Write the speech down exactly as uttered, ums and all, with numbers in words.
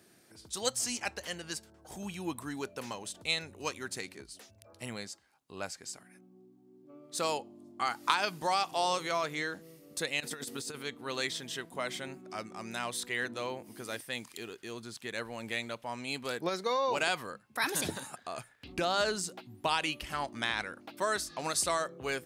So let's see at the end of this who you agree with the most and what your take is. Anyways, let's get started. So, all right, I've brought all of y'all here to answer a specific relationship question. I'm, I'm now scared though, because I think it'll, it'll just get everyone ganged up on me, but let's go. Whatever. Promising. uh, does body count matter? First, I want to start with